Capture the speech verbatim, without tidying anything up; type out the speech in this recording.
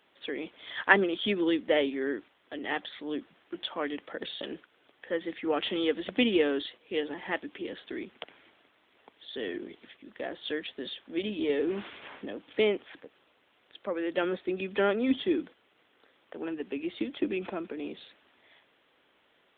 three. I mean, if you believe that, you're an absolute retarded person. Because if you watch any of his videos, he doesn't have a P S three. So, if you guys search this video, no offense, but it's probably the dumbest thing you've done on YouTube. They're one of the biggest YouTubing companies.